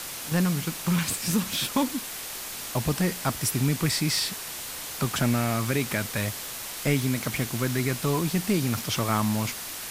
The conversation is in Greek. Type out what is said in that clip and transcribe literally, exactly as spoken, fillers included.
Δεν νομίζω ότι μπορώ να τις δώσω. Οπότε από τη στιγμή που εσείς το ξαναβρήκατε, έγινε κάποια κουβέντα για το γιατί έγινε αυτός ο γάμος?